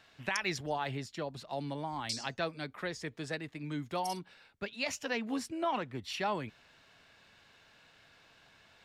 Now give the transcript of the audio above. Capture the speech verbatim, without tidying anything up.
That is why his job's on the line. I don't know, Chris, if there's anything moved on, but yesterday was not a good showing.